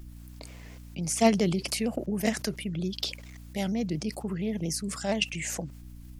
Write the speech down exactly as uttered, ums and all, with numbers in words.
Une salle de lecture ouverte au public permet de découvrir les ouvrages du fonds.